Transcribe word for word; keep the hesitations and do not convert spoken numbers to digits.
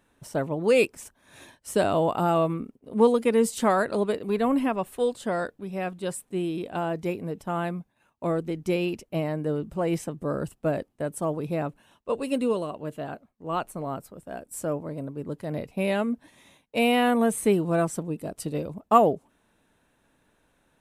several weeks. So um, we'll look at his chart a little bit. We don't have a full chart. We have just the uh, date and the time, or the date and the place of birth, but that's all we have. But we can do a lot with that, lots and lots with that. So we're going to be looking at him. And let's see, what else have we got to do? Oh,